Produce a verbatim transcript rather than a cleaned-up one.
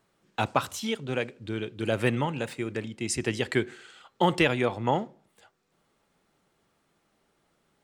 à partir de, la, de, de l'avènement de la féodalité. C'est-à-dire que antérieurement,